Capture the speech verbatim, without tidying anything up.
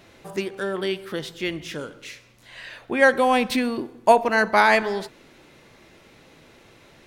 the early Christian church. We are going to open our Bibles